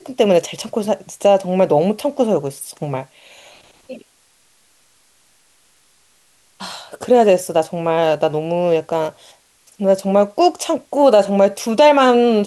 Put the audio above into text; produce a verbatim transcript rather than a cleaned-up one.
때문에 잘 참고 사, 진짜 정말 너무 참고 살고 있어, 정말. 그래야 됐어. 나 정말, 나 너무 약간, 나 정말 꾹 참고, 나 정말 두 달만